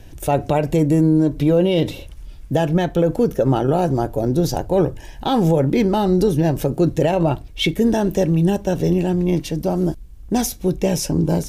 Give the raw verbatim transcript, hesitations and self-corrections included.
fac parte din pionieri. Dar mi-a plăcut că m-a luat, m-a condus acolo. Am vorbit, m-am dus, mi-am făcut treaba. Și când am terminat, a venit la mine, ce doamnă, n-ați putea să-mi dați